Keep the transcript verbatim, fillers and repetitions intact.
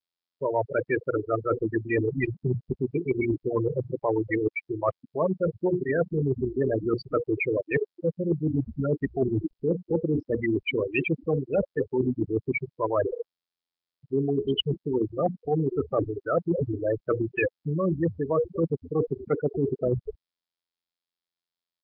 Слова профессора Жан-Жака Деблена из Института эволюционной антропологии общества Марка Планка, что приятно на Земле найдется такой человек, который будет знать и помнить все, что происходило с человечеством за все годы его существования. Думаю, большинство из нас помнит и самые даты и знает события. Но если вас кто-то спросит про какой-то там